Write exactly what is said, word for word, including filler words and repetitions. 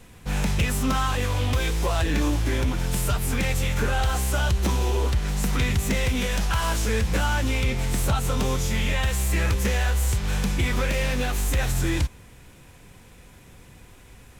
И знаю, мы полюбим соцветий красоту, сплетение ожиданий, созвучие сердец и время всех цветов.